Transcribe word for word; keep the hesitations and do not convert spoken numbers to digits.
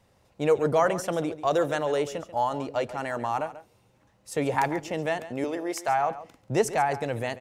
You know, regarding some of the other ventilation on the Icon Airmada, so you have your chin vent, newly restyled. This guy is going to vent